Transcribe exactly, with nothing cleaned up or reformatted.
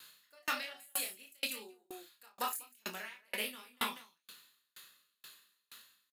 ก็ทำให้เราเสี่ยงที่จะอยู่กับวัคซีนเข็มแรกได้น้อยหน่อย